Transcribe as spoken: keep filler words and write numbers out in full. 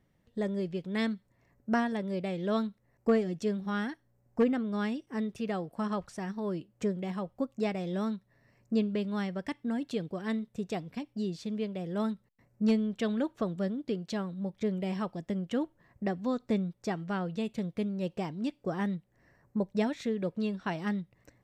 là người Việt Nam, ba là người Đài Loan, quê ở Chương Hóa. Cuối năm ngoái, anh thi đậu khoa học xã hội trường Đại học Quốc gia Đài Loan. Nhìn bề ngoài và cách nói chuyện của anh thì chẳng khác gì sinh viên Đài Loan. Nhưng trong lúc phỏng vấn tuyển chọn một trường đại học ở Tân Trúc, đã vô tình chạm vào dây thần kinh nhạy cảm nhất của anh. Một giáo sư đột nhiên hỏi anh,